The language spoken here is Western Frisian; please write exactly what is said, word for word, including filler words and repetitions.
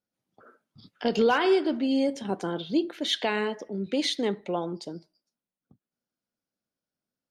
It lijegebiet hat in ryk ferskaat oan bisten en planten.